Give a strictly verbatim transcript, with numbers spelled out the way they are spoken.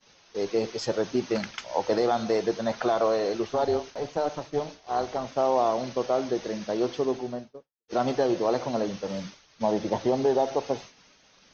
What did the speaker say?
eh, que, que se repiten o que deban de, de tener claro el usuario. Esta adaptación ha alcanzado a un total de treinta y ocho documentos, trámites habituales con el ayuntamiento. Modificación de datos personales